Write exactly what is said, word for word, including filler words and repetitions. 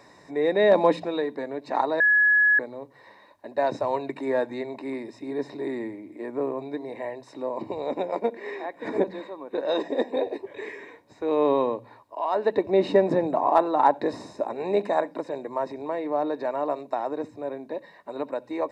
నేనే ఎమోషనల్ అయిపోయాను, చాలా అయిపోయాను. అంటే ఆ సౌండ్కి ఆ దీనికి సీరియస్లీ ఏదో ఉంది మీ హ్యాండ్స్లో. So all the technicians and all artists, అన్ని క్యారెక్టర్స్ అండి. మా సినిమా ఇవాళ జనాలు అంత ఆదరిస్తున్నారంటే అందులో ప్రతి ఒక్క